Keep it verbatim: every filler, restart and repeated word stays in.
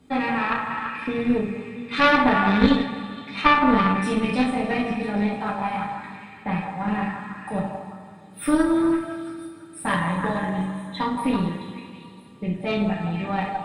นะคะคือถ้าแบบนี้ถ้าเหมือน G major seven ที่เราเล่นตอนแรกแต่ว่ากดฟึ้งสายบนช่องสี่เป็นเส้นแบบนี้ด้วย